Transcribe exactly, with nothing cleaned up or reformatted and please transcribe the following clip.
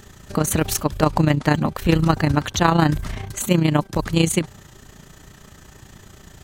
srpskog dokumentarnog filma Kajmakčalan, snimljenog po knjizi